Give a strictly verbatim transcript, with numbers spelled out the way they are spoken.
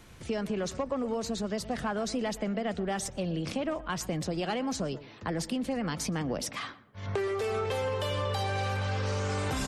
Cielos poco nubosos o despejados y las temperaturas en ligero ascenso. Llegaremos hoy a los quince de máxima en Huesca.